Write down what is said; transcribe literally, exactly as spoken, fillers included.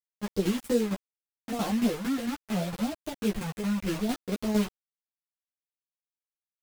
và kỹ xưa, nó ảnh hưởng đến hầu hết các việc hoạt động thị giác của tôi.